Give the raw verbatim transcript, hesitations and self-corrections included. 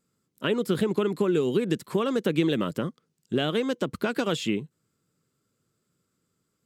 היינו צריכים קודם כל להוריד את כל המתגים למטה, להרים את הפקק הראשי,